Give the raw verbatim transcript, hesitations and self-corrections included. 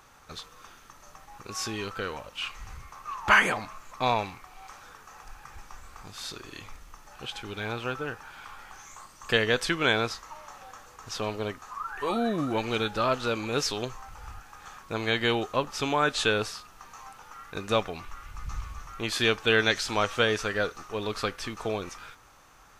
Let's see. Okay, watch. Bam. Um. Let's see. There's two bananas right there. Okay, I got two bananas. So I'm gonna. Ooh, I'm gonna dodge that missile. And I'm gonna go up to my chest and dump them. You see up there next to my face, I got what looks like two coins.